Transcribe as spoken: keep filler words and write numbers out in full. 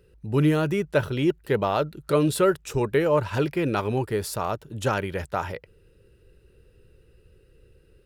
بنیادی تخلیق کے بعد کنسرٹ چھوٹے اور ہلکے نغموں کے ساتھ جاری رہتا ہے۔